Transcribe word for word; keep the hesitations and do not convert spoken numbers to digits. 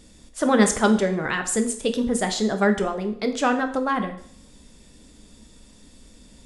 Someone has come during our absence, taking possession of our dwelling, and drawn up the ladder.